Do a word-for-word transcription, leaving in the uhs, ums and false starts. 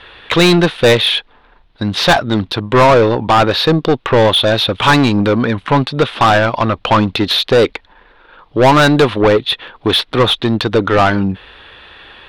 cleaned the fish and set them to broil by the simple process of hanging them in front of the fire on a pointed stick, one end of which was thrust into the ground.